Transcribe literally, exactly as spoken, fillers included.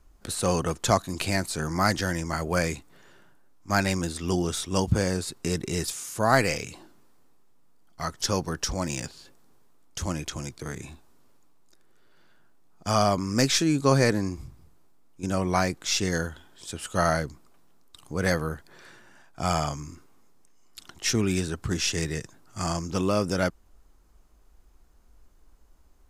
Episode of Talking Cancer, My Journey, My Way. My name is Luis Lopez. It is Friday, October twentieth, twenty twenty-three. Um, make sure you go ahead and, you know, like, share, subscribe, whatever. Um, truly is appreciated. Um, the love that I